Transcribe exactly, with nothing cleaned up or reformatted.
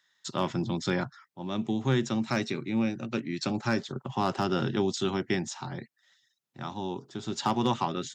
十二分钟这样。我们不会蒸太久，因为那个鱼蒸太久的话，它的肉质会变柴。然后就是差不多好的时